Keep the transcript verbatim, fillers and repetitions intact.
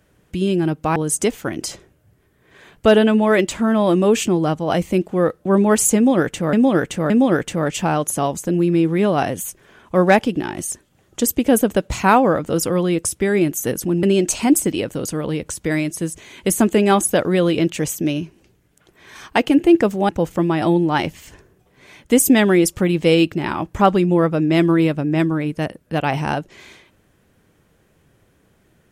being on a Bible is different. But on a more internal, emotional level, I think we're we're more similar to our similar to our similar to our child selves than we may realize or recognize, just because of the power of those early experiences. When, when the intensity of those early experiences is something else that really interests me. I can think of one from my own life. This memory is pretty vague now, probably more of a memory of a memory that, that I have.